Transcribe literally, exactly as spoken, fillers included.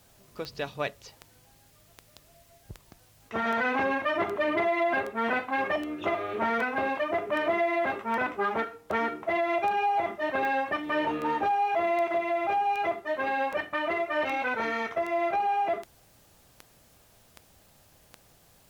Costerwet.